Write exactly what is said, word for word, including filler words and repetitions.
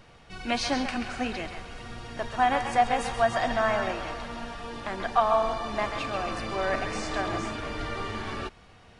Mission completed. The planet Zebes was annihilated, and all Metroids were exterminated.